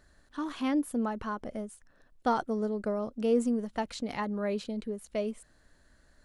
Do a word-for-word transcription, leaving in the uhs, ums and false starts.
"How handsome my papa is," thought the little girl, gazing with affectionate admiration into his face.